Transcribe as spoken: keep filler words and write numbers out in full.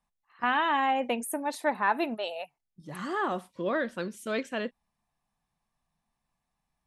Hi, thanks so much for having me. Yeah, of course. I'm so excited.